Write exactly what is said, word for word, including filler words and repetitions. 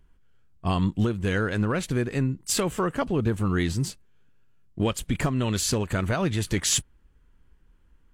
um, lived there and the rest of it. And so for a couple of different reasons, what's become known as Silicon Valley just exploded.